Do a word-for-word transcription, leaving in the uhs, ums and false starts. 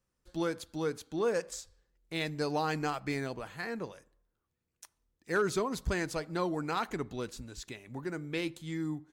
blitz, blitz, blitz, and the line not being able to handle it. Arizona's plan is like, no, we're not going to blitz in this game. We're going to make you